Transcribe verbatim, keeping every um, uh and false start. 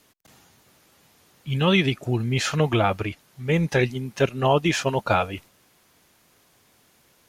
I nodi dei culmi sono glabri, mentre gli internodi sono cavi.